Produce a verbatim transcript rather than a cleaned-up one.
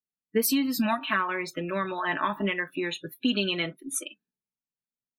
This uses more calories than normal and often interferes with feeding in infancy.